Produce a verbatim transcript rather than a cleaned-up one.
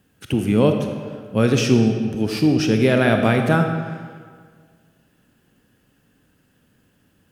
כתוביות, או איזשהו ברושור שיגיע אליי הביתה,